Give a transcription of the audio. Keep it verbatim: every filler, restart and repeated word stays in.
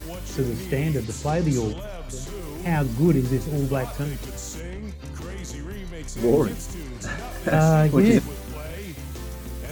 to the standard to play the All Blacks. How good is this All Black team? Boring. Uh, yeah.